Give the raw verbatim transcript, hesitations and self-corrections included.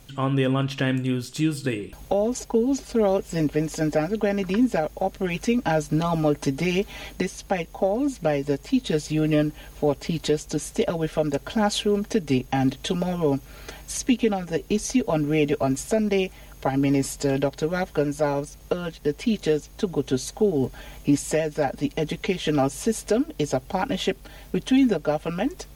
On the Lunchtime News Tuesday. All schools throughout Saint Vincent and the Grenadines are operating as normal today, despite calls by the Teachers Union for teachers to stay away from the classroom today and tomorrow. Speaking on the issue on radio on Sunday, Prime Minister Doctor Ralph Gonsalves urged the teachers to go to school. He said that the educational system is a partnership between the government,